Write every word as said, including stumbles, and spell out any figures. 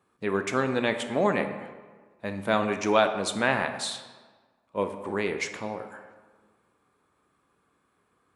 They returned the next morning and found a gelatinous mass of grayish color.